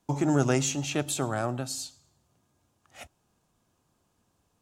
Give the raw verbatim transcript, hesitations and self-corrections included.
broken relationships around us,